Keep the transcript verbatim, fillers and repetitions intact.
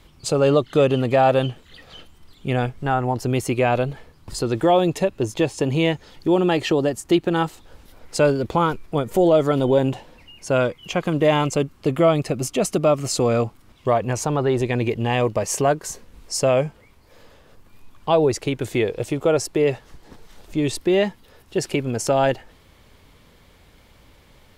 so they look good in the garden. You know, no one wants a messy garden. So the growing tip is just in here. You want to make sure that's deep enough so that the plant won't fall over in the wind. So chuck them down so the growing tip is just above the soil. Right, now some of these are going to get nailed by slugs, so I always keep a few. If you've got a spare few spare, just keep them aside.